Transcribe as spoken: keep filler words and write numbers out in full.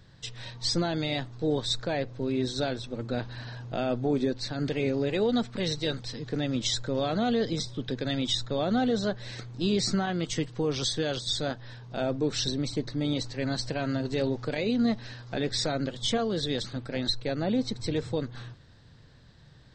С нами по скайпу из Зальцбурга будет Андрей Илларионов, президент экономического анализа, Института экономического анализа. И с нами чуть позже свяжется бывший заместитель министра иностранных дел Украины Александр Чал, известный украинский аналитик. Телефон